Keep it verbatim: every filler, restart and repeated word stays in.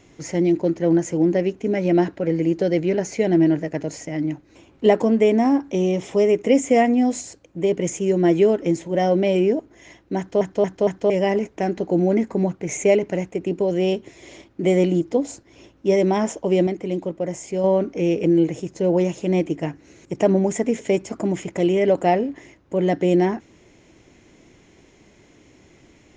doce años en contra de una segunda víctima y además por el delito de violación a menor de catorce años. La condena eh, fue de trece años de presidio mayor en su grado medio, más todas, todas, todas, todas legales, tanto comunes como especiales para este tipo de, de delitos. Y además, obviamente, la incorporación eh, en el registro de huellas genéticas. Estamos muy satisfechos como Fiscalía Local por la pena